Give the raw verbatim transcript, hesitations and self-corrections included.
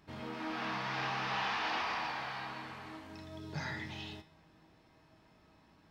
Burning.